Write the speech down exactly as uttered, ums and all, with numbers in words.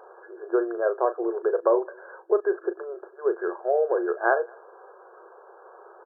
If you're joining me now to talk a little bit about what this could mean to you at your home or your attic.